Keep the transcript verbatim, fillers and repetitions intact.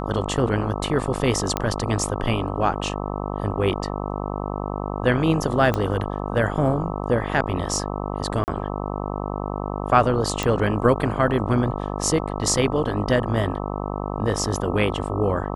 Little children with tearful faces pressed against the pane watch and wait. Their means of livelihood, their home, their happiness is gone. Fatherless children, broken-hearted women, sick, disabled, and dead men. This is the wage of war.